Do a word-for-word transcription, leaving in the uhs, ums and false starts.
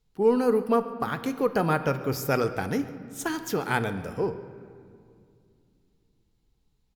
पूर्ण रूपमा पाकेको टमाटरको सरलता नै साँचो आनन्द हो।